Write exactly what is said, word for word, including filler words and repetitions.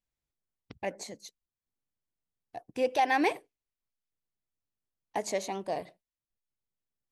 अच्छा अच्छा। क्या क्या नाम है? अच्छा, शंकर।